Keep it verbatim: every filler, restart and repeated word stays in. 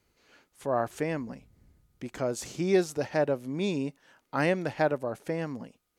for our family, because he is the head of me. I am the head of our family.